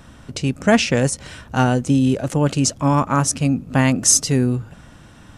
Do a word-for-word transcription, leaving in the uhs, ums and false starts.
Pressures, uh, the authorities are asking banks to